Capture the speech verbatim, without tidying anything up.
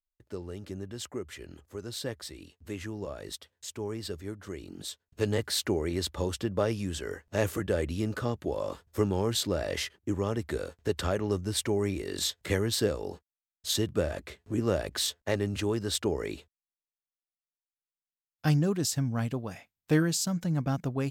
The link in the description for the sexy, visualized stories of your dreams. The next story is posted by user Aphrodite in Kapwa from r slash erotica. The title of the story is Carousel. Sit back, relax, and enjoy the story. I notice him right away. There is something about the way